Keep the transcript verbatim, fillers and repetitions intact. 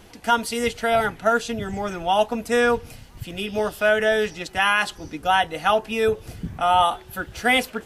to come see this trailer in person, you're more than welcome to. If you need more photos, just ask. We'll be glad to help you. Uh, for transportation,